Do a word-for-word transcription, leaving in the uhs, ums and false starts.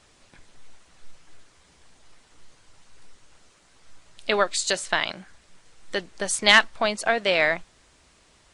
It works just fine. The, the snap points are there.